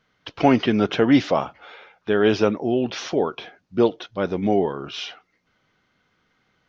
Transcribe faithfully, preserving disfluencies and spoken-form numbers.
point in the Tarifa there is an old fort built by the Moors.